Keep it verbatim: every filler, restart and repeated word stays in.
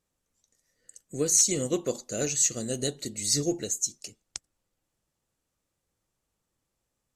Voici un reportage sur un adepte du zéro plastique.